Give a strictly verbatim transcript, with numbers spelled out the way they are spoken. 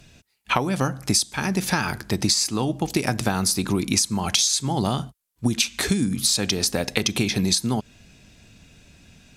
However, despite the fact that the slope of the advanced degree is much smaller, which could suggest that education is not